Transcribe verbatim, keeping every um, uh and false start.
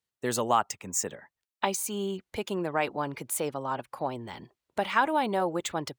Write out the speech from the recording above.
There's a lot to consider. I see. Picking the right one could save a lot of coin then. But how do I know which one to